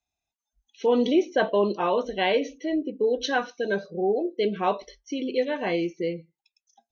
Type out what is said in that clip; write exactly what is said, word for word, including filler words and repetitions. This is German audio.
Von Lissabon aus reisten die Botschafter nach Rom, dem Hauptziel ihrer Reise.